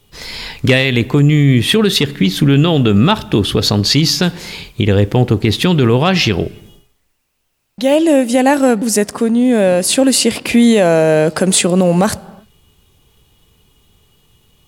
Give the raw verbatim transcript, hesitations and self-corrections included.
Gaël est connu sur le circuit sous le nom de Marteau soixante-six. Il répond aux questions de Laura Giraud. Gaël Vialard, vous êtes connu sur le circuit comme surnom Marteau.